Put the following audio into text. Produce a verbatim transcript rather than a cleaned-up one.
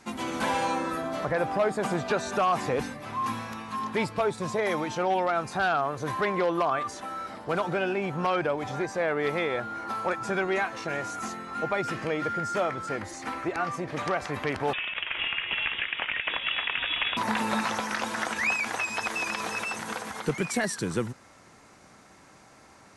Okay, the process has just started. These posters here, which are all around town, says bring your lights. We're not going to leave Moda, which is this area here, to the reactionists, or basically the Conservatives, the anti-progressive people. The protesters have